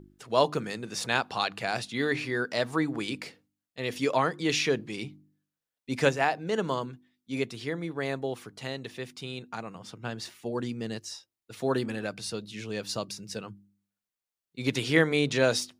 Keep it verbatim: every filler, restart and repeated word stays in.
Welcome into the Snap Podcast. You're here every week, and if you aren't, you should be, because at minimum, you get to hear me ramble for ten to fifteen, I don't know, sometimes forty minutes. The forty-minute episodes usually have substance in them. You get to hear me just